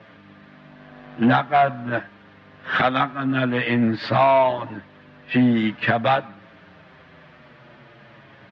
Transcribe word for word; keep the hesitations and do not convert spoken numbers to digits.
لقد خلقنا الانسان فی کبد.